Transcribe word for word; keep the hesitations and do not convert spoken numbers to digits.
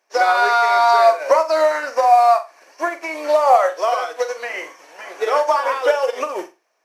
No, uh, brothers are freaking large. large. That's what it means. Nobody tells Luke